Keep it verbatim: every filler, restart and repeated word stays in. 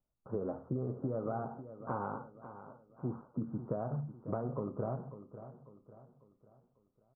que la ciencia va a justificar, va a encontrar